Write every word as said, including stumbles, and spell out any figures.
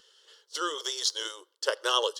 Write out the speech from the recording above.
through these new technologies.